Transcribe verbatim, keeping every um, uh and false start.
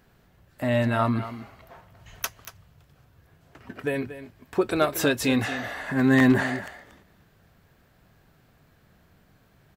and um, then put the nutserts in, and then